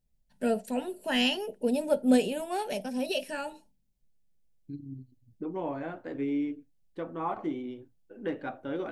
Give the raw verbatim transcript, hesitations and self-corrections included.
rồi phóng khoáng của nhân vật Mỹ luôn á, bạn có thấy vậy không? Ừ, đúng rồi á, tại vì trong đó thì đề cập tới gọi